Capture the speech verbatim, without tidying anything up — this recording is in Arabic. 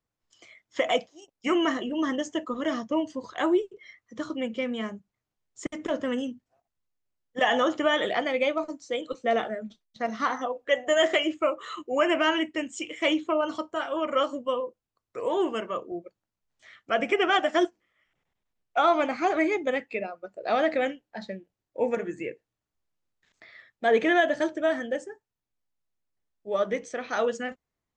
فاكيد يوم ما يوم ما هندسه القاهره هتنفخ قوي، هتاخد من كام يعني؟ ستة وتمانين. لا انا قلت بقى انا اللي جايبه واحد وتسعين، قلت لا لا انا مش هلحقها، وبجد انا خايفه، وانا بعمل التنسيق خايفه، وانا حاطه اول رغبه. اوفر بقى اوفر. بعد كده بقى دخلت. اه ما انا ح... ما هي البنات كده عامه، او انا كمان عشان اوفر بزياده. بعد كده بقى دخلت بقى هندسه، وقضيت صراحه اول سنه